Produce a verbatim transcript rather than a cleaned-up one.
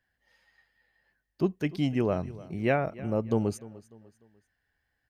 Тут такие дела. Я на одном из